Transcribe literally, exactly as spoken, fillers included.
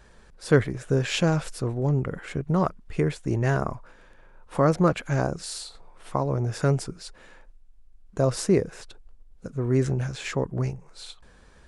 Certes, the shafts of wonder should not pierce thee now, forasmuch as, following the senses, thou seest that the reason has short wings.